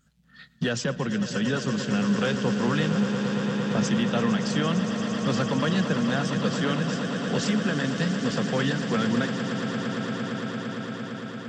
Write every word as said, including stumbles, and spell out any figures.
Ya sea porque nos ayuda a solucionar un reto o problema, facilitar una acción, nos acompaña en determinadas situaciones o simplemente nos apoya con alguna actividad.